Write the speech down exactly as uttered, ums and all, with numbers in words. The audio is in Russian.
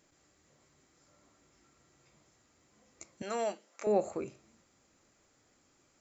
ну похуй